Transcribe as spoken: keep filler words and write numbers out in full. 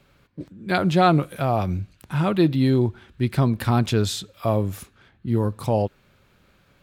Now, John, um, how did you become conscious of your call?